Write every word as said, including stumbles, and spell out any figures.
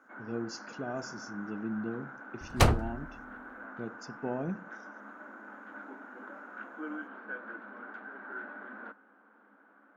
those glasses in the window if you want. That's a boy.